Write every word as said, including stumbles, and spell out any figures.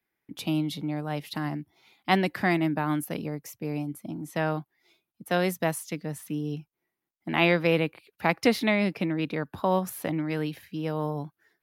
change in your lifetime and the current imbalance that you're experiencing. So it's always best to go see an Ayurvedic practitioner who can read your pulse and really feel